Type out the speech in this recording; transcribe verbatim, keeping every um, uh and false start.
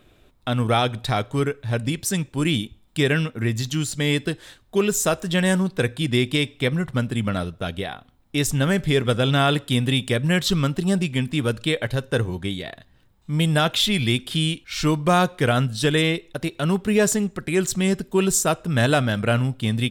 अनुराग ठाकुर, हरदीप ਸਿੰਘ पुरी, किरण रिजिजू ਸਮੇਤ ਕੁੱਲ ਸੱਤ ਜਣਿਆਂ ਨੂੰ ਤਰੱਕੀ ਦੇ ਕੇ ਕੈਬਨਿਟ ਮੰਤਰੀ ਬਣਾ ਦਿੱਤਾ ਗਿਆ। ਇਸ ਨਵੇਂ ਫੇਰਬਦਲ ਨਾਲ ਕੇਂਦਰੀ ਕੈਬਨਿਟ 'ਚ ਮੰਤਰੀਆਂ ਦੀ ਗਿਣਤੀ ਵੱਧ ਕੇ ਅਠੱਤਰ ਹੋ ਗਈ ਹੈ। ਮੀਨਾਕਸ਼ੀ ਲੇਖੀ, ਸ਼ੋਭਾ ਕਰੰਦਜਲੇ ਅਤੇ ਅਨੁਪ੍ਰਿਆ ਸਿੰਘ ਪਟੇਲ ਸਮੇਤ ਕੁੱਲ ਸੱਤ ਮਹਿਲਾ ਮੈਂਬਰਾਂ ਨੂੰ ਕੇਂਦਰੀ